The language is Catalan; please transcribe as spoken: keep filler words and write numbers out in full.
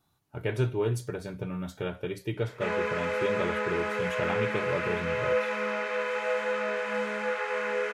Aquests atuells presenten unes característiques que els diferencien de les produccions ceràmiques d'altres indrets.